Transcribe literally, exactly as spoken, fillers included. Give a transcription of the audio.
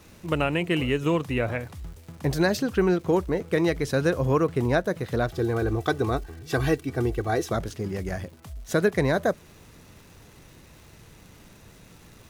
बनाने के लिए जोर दिया है। इंटरनेशनल क्रिमिनल कोर्ट में केन्या के सदर उहुरु केन्यात्ता के खिलाफ चलने वाला मुकदमा शवाहिद की कमी के बायस वापस ले लिया गया है। सदर केन्यात्ता